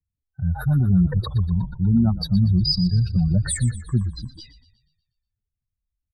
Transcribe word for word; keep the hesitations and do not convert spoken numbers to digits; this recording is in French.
À la fin des années quatre-vingts, Len Martinez s'engage dans l'action politique.